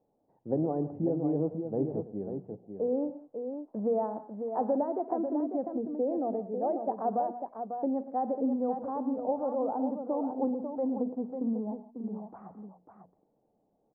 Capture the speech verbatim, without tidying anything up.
Wenn du ein Tier wärst, welches wäre? Ich wäre, also leider kannst du mich jetzt nicht sehen oder die Leute, aber ich bin jetzt gerade in Leoparden-Overall angezogen und ich bin wirklich in mir. Leoparden.